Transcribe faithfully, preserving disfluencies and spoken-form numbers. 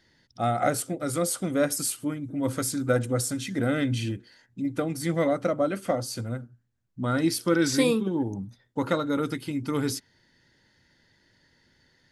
A- As, con- as nossas conversas fluem com uma facilidade bastante grande, então desenrolar trabalho é fácil, né? Mas, por Sim. exemplo, com aquela garota que entrou